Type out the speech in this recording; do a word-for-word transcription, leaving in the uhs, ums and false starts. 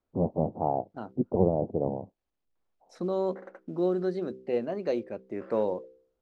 しますね。はい。行ったことないですけども。そのゴールドジムって何がいいかっていうと、